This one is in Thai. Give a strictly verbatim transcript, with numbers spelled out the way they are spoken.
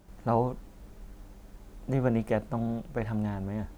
แล้วนี่วันนี้แกต้องไปทำงานไหมอะ